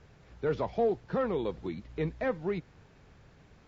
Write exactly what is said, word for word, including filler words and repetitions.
There's a whole kernel of wheat in every